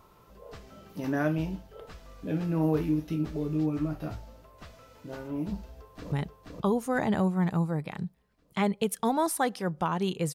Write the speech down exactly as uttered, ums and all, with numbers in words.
You know what I mean? Let me know what you think about the whole matter. You know what I mean? Over and over and over again. And it's almost like your body is